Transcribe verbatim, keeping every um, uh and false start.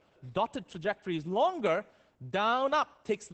dotted trajectory is longer, down, up takes